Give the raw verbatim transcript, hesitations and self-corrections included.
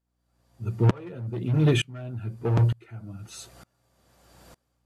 The boy and the Englishman had bought camels.